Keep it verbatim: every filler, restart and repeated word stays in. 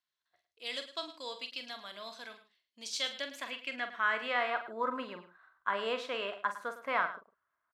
എളുപ്പം കോപിക്കുന്ന മനോഹറും നിശബ്ദം സഹിക്കുന്ന ഭാര്യയായ ഊർമിയും അയേഷയെ അസ്വസ്ഥയാക്കും.